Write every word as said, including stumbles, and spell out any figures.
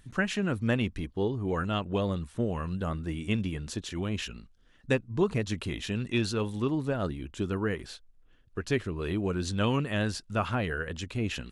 impression of many people who are not well informed on the Indian situation that book education is of little value to the race, particularly what is known as the higher education.